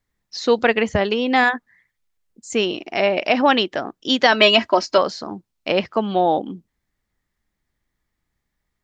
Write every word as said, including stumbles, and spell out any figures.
súper cristalina. Sí, eh, es bonito y también es costoso. Es como,